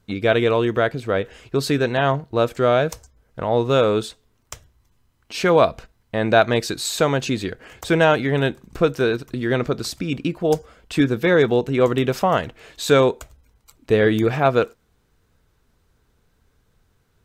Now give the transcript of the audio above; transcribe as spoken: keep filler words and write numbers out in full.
you got to get all your brackets right. You'll see that now left drive and all of those show up, and that makes it so much easier. So now you're going to put the you're going to put the speed equal to the variable that you already defined. So there you have it.